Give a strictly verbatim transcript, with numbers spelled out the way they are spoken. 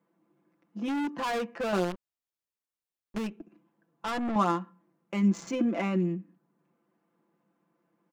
Liu Thai Ker, Rick, Anwar, and Sim Ann.